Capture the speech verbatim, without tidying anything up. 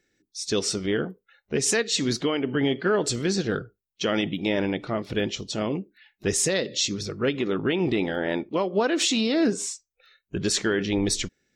Still severe. "They said she was going to bring a girl to visit her," Johnny began in a confidential tone. "They said she was a regular ring dinger and " "Well, what if she is?" the discouraging Mister